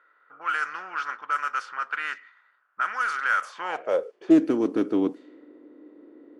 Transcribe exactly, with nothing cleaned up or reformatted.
более нужным, куда надо смотреть. На мой взгляд, все это, все это вот это вот